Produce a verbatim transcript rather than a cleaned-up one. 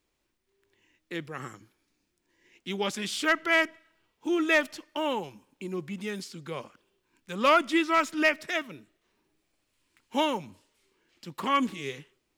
Abraham. He was a shepherd who left home in obedience to God. The Lord Jesus left heaven, home, to come here